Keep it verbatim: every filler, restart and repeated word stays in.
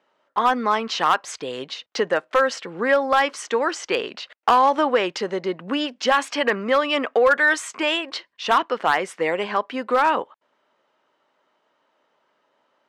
online shop stage to the first real-life store stage, all the way to the did we just hit a million orders stage, Shopify's there to help you grow.